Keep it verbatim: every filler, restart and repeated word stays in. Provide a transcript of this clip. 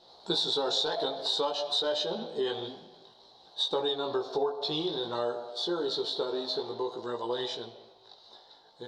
This is our second session in study number fourteen in our series of studies in the book of Revelation.